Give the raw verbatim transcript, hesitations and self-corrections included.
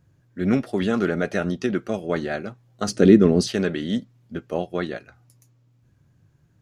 Le nom provient de la maternité de Port-Royal, installée dans l'ancienne abbaye de Port-Royal.